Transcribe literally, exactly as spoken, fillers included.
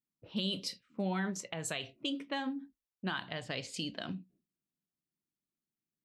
paint forms as I think them, not as I see them.